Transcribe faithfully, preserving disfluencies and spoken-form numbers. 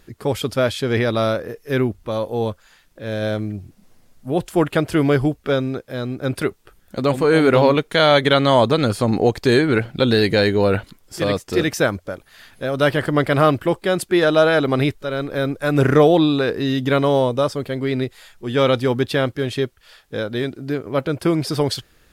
kors och tvärs över hela Europa och eh, Watford kan trumma ihop en, en, en trupp. Ja, de får om, urholka de... Granada nu som åkte ur La Liga igår. Så till, att... till exempel. Och där kanske man kan handplocka en spelare eller man hittar en, en, en roll i Granada som kan gå in i och göra ett jobb i Championship. Det har varit en tung säsong